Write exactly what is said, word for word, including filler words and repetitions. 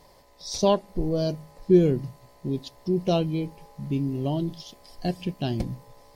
Shots were paired with two targets being launched at a time.